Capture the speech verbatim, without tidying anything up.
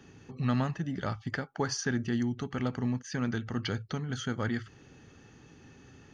Un amante di grafica può essere di aiuto per la promozione del progetto nelle sue varie fasi.